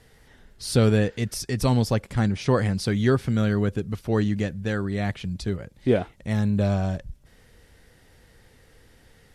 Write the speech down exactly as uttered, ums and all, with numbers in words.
so that it's it's almost like a kind of shorthand. So you're familiar with it before you get their reaction to it. Yeah. And uh,